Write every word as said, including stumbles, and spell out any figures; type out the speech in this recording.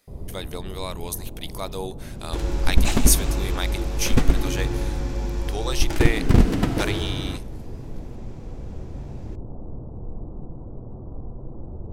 veľmi veľa rôznych príkladov, aj keď vysvetľujem, aj keď učím, pretože dôležité pri